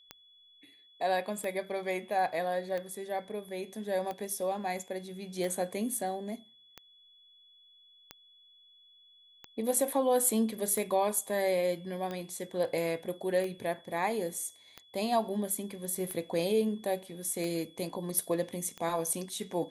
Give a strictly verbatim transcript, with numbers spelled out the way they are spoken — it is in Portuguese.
Ela consegue aproveitar, ela já, você já aproveita, já é uma pessoa a mais para dividir essa atenção, né? E você falou assim que você gosta, é, normalmente você pla- é, procura ir para praias. Tem alguma assim que você frequenta, que você tem como escolha principal, assim, que tipo,